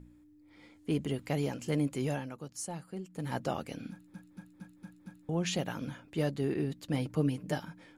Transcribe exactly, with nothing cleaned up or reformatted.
Vi brukar egentligen inte göra något särskilt den här dagen. År sedan bjöd du ut mig på middag